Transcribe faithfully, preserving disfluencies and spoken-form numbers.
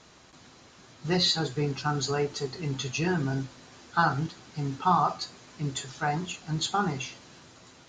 This has been translated into German and, in part, into French and Spanish.